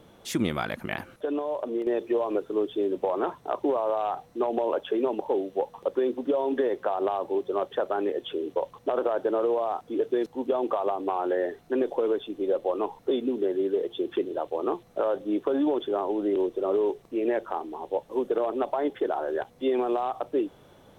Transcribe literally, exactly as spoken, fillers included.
ရှုမြင်ပါလဲခင်ဗျာကျွန်တော်အမြင်နဲ့ပြောရမယ်ဆိုလို့ရှိရင်ပေါ့နော်အခုက normal အချိန်တော့မဟုတ်ဘူးပေါ့အသွင်ကူးပြောင်းတဲ့ကာလကိုကျွန်တော်ဖြတ်သန်းတဲ့အချိန်ပေါ့နောက်တစ်ခါကျွန်တော်တို့ကဒီအသွင်ကူးပြောင်းကာလမှာလည်းနည်းနည်းခွဲပဲရှိသေးတယ်ပေါ့နော်သိနှုတ်နယ်လေးတဲ့အချိန်ဖြစ်နေတာပေါ့နော်အဲ့တော့ဒီဖွဲ့စည်းပုံအခြေခံဥပဒေကိုကျွန်တော်တို့ပြင်တဲ့အခါမှာပေါ့အခုကျွန်တော်နှစ်ပိုင်းဖြစ်လာတယ်ဗျပြင်မလားအသိ